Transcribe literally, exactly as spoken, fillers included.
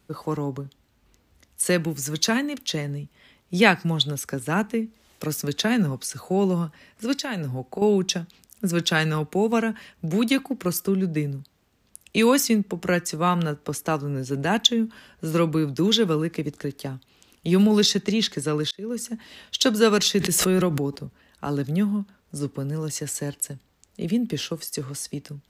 хвороби. Це був звичайний вчений, як можна сказати про звичайного психолога, звичайного коуча, звичайного повара, будь-яку просту людину. І ось він попрацював над поставленою задачею, зробив дуже велике відкриття. Йому лише трішки залишилося, щоб завершити свою роботу, але в нього зупинилося серце, і він пішов з цього світу.